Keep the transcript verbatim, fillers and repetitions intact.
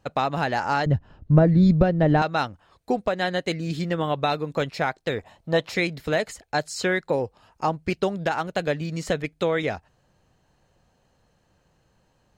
pamahalaan maliban na lamang kung pananatilihin ng mga bagong contractor na Tradeflex at Serco ang pitong daang tagalini sa Victoria.